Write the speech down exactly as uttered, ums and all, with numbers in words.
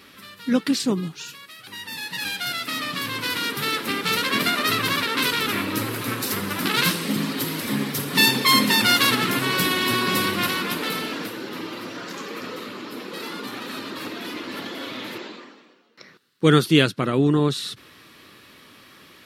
lo que somos. Buenos días para unos,